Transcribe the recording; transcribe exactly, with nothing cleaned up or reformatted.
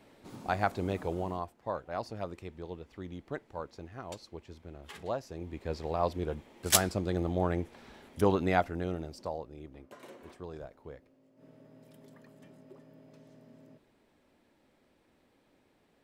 I have to make a one-off part. I also have the capability to three D print parts in-house, which has been a blessing because it allows me to design something in the morning, build it in the afternoon, and install it in the evening. It's really that quick.